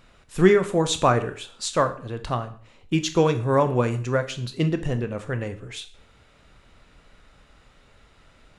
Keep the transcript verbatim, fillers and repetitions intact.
Three or four spiders start at a time, each going her own way in directions independent of her neighbors.